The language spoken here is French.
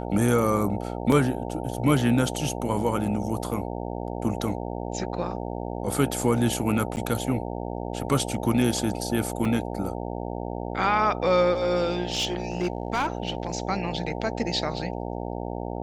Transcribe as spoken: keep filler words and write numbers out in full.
Mais euh, moi, j'ai, moi, j'ai une astuce pour avoir les nouveaux trains, tout le temps. C'est quoi? En fait, il faut aller sur une application. Je sais pas si tu connais S N C F Connect, là. Ah, euh, je l'ai pas, je pense pas, non, je l'ai pas téléchargé.